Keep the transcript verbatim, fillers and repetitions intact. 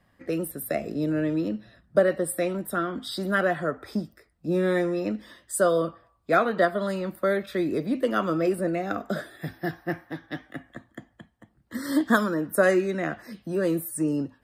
things to say, you know what I mean? But at the same time, she's not at her peak, you know what I mean? So y'all are definitely in for a treat. If you think I'm amazing now, I'm going to tell you now, you ain't seen